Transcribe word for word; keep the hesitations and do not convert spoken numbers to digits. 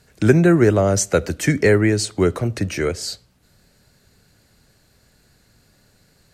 Linda realized that the two areas were contiguous.